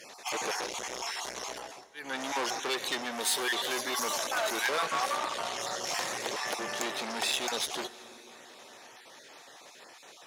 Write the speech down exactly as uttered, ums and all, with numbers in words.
Время не может пройти мимо своих любимых туда. Вот эти мужчины.